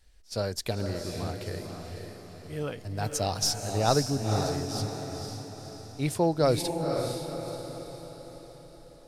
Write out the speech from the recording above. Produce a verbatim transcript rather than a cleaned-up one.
So it's going to be a good marquee. Really? And that's us. And the other good news is, if all goes to